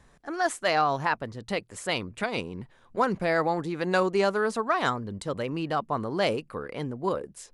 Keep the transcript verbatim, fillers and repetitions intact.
Unless they all happen to take the same train, one pair won't even know the other is around until they meet up on the lake or in the woods.